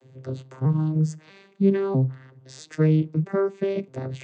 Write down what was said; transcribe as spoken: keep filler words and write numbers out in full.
those prongs, you know, straight and perfect. I was